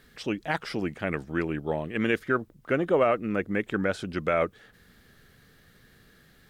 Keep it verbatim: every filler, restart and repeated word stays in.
actually, actually kind of really wrong. I mean, if you're going to go out and like make your message about